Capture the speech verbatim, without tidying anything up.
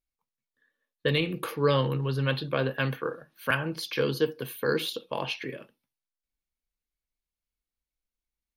The name "Krone" was invented by the Emperor Franz Joseph the First of Austria.